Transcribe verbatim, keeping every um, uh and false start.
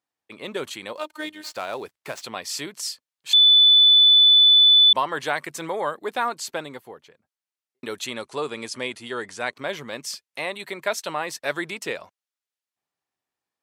Indochino, upgrade your style with customized suits, bomber jackets, and more without spending a fortune. Indochino clothing is made to your exact measurements, and you can customize every detail.